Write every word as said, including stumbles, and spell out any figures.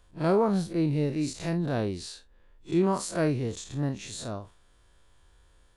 No one has been here these ten days. Do not stay here to torment yourself.